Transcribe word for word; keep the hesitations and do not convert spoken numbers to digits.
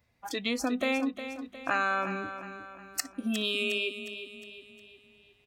to do something. Um, he